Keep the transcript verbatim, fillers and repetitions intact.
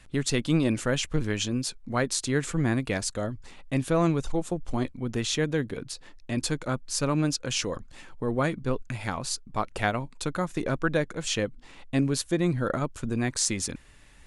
You're taking in fresh provisions. White steered for Madagascar, and fell in with Hopeful Point, where they shared their goods, and took up settlements ashore, where White built a house, bought cattle, took off the upper deck of ship, and was fitting her up for the next season.